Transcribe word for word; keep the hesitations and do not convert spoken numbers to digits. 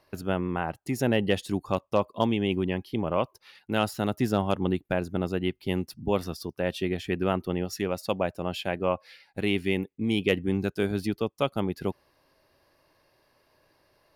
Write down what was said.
percben már tizenegyest rúghattak, ami még ugyan kimaradt, de aztán a tizenharmadik percben az egyébként borzasztó tehetséges védő Antonio Silva szabálytalansága révén még egy büntetőhöz jutottak, amit Rock